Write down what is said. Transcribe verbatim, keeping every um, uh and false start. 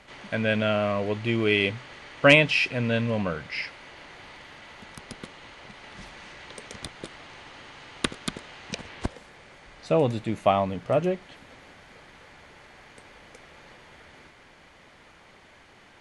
and then uh, we'll do a branch, and then we'll merge. So we'll just do File, New Project.